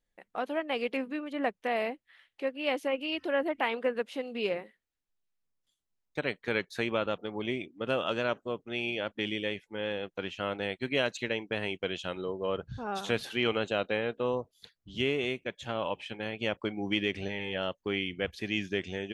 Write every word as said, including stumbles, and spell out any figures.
और थोड़ा नेगेटिव भी मुझे लगता है, क्योंकि ऐसा है कि थोड़ा सा टाइम कंजप्शन भी है। करेक्ट करेक्ट, सही बात आपने बोली। मतलब अगर आपको अपनी आप डेली लाइफ में परेशान है, क्योंकि आज के टाइम पे हैं ही परेशान लोग और हाँ। स्ट्रेस फ्री होना चाहते हैं, तो ये एक अच्छा ऑप्शन है कि आप कोई मूवी देख लें या आप कोई वेब सीरीज देख लें